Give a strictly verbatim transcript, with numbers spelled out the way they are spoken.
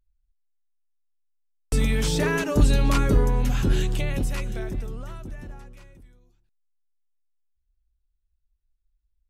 See your shadows in my room. Can't take back the love that I